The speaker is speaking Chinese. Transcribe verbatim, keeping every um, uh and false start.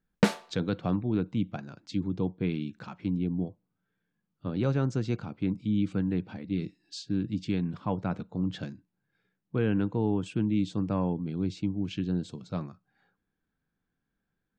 整个团部的地板啊几乎都被卡片淹没。呃，要将这些卡片一一分类排列是一件浩大的工程。为了能够顺利送到每位新妇市政的手上啊，